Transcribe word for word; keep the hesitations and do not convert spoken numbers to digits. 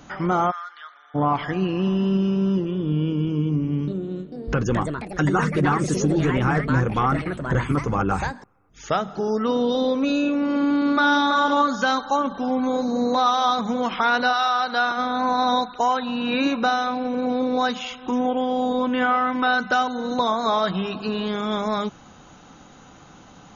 तर्जमा, अल्लाह के नाम से शुरू जो निहायत मेहरबान रहमत वाला है। फकुलू मिम्मा रज़क़कुमुल्लाहु हलालन तय्यिबन वश्कुरू निअमतल्लाहि इन